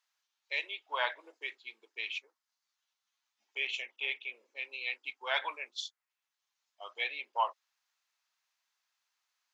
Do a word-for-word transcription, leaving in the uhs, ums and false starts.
any coagulopathy in the patient, patient taking any anticoagulants are very important.